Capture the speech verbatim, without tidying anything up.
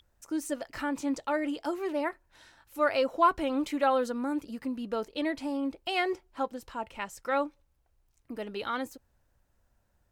exclusive content already over there. For a whopping two dollars a month, you can be both entertained and help this podcast grow. I'm going to be honest.